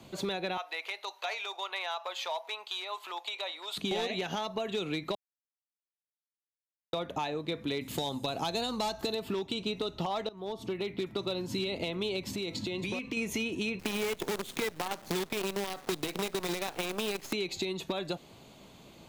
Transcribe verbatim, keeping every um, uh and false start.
इसमें अगर आप देखें तो कई लोगों ने यहाँ पर शॉपिंग की है और फ्लोकी का यूज किया है यहाँ पर जो रिकॉर्ड डॉट आई ओ के प्लेटफॉर्म पर। अगर हम बात करें फ्लोकी की तो third most traded crypto currency है एम ई एक्स सी exchange B T C E T H और उसके बाद फ्लोकी इनो आपको देखने को मिलेगा एम ई एक्स सी एक्सचेंज पर।